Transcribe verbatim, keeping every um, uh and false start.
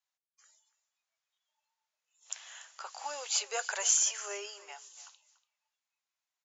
какое у тебя красивое имя